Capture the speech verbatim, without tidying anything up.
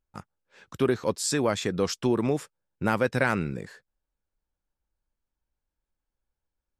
których odsyła się do szturmów, nawet rannych.